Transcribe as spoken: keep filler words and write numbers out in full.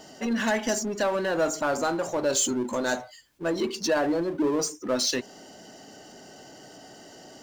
این هر کس میتواند از فرزند خودش شروع کند و یک جریان درست را شکل